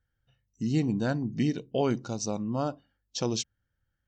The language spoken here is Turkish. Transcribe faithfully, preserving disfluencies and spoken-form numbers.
yeniden bir oy kazanma çalışması.